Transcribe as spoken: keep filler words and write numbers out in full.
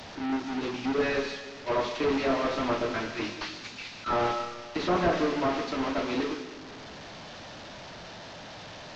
to maybe U S or Australia or some other country. Uh, it's not that those markets are not available.